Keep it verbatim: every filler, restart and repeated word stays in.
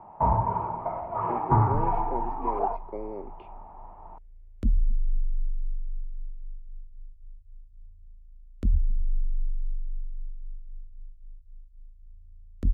Колонки.